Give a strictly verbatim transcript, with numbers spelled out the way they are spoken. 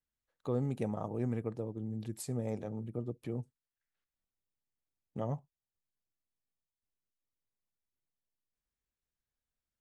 Come mi chiamavo? Io mi ricordavo col mio indirizzo email, non mi ricordo più, no?